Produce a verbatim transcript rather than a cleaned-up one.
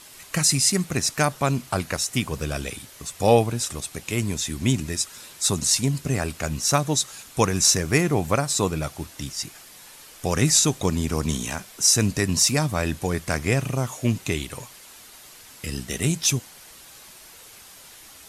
casi siempre escapan al castigo de la ley. Los pobres, los pequeños y humildes son siempre alcanzados por el severo brazo de la justicia. Por eso, con ironía, sentenciaba el poeta Guerra Junqueiro: el derecho